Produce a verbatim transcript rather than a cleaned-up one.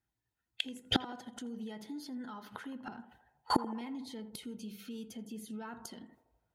His plot drew the attention of Creeper, who managed to defeat Disruptor.